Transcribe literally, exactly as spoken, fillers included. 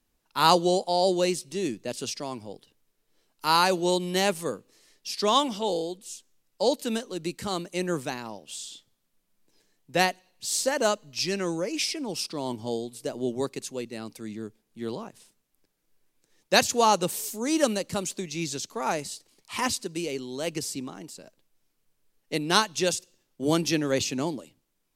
I will always do. That's a stronghold. I will never. Strongholds ultimately become inner vows that set up generational strongholds that will work its way down through your, your life. That's why the freedom that comes through Jesus Christ has to be a legacy mindset and not just one generation only.